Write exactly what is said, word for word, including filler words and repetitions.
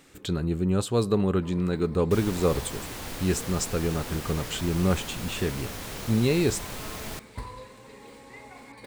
Dziewczyna nie wyniosła z domu rodzinnego dobrych wzorców. Jest nastawiona tylko na przyjemności i siebie. I nie jest